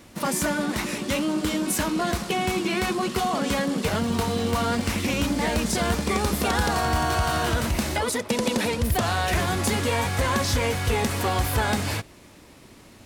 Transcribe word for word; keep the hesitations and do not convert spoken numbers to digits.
發生，仍然沉默寄予每個人，讓夢幻牽繫着緣分，抖出點點興奮 Come together, shake it for fun。